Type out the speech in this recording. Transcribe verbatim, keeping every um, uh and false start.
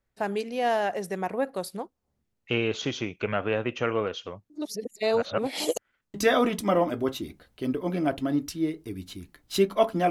familia es de Marruecos, ¿no? Eh, sí, sí, que me habías dicho algo de eso. Nitie orit marom e bwo chik, kendo onge ng'at manitie e wi chik. Chik ok nyal